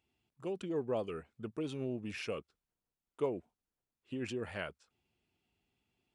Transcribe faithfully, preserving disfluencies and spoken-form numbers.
Go to your brother, the prison will be shut. Go, here's your hat.